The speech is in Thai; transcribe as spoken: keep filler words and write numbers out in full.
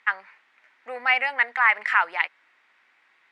รู้ไหมเรื่องนั้นกลายเป็นข่าวใหญ่